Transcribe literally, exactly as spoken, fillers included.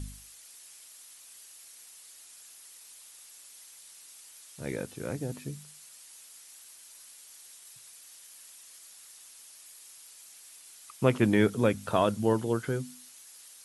I got you, I got you. Like the new, like C O D World War Two?